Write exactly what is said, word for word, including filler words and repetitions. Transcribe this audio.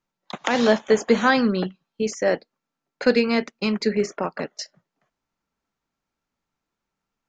"I left this behind me," he said, putting it into his pocket.